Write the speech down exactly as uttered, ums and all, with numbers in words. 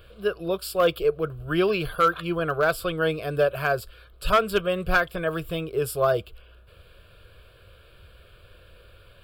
that looks like it would really hurt you in a wrestling ring and that has tons of impact and everything is like